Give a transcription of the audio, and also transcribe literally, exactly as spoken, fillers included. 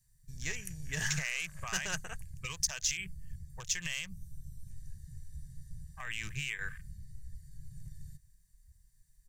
Yeah. Okay, fine. Little touchy. What's your name? Are you here?